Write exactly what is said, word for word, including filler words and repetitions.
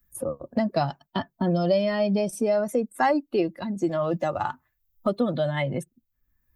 そう。なんか、あ、あの、恋愛で幸せいっぱいっていう感じの歌はほとんどないです。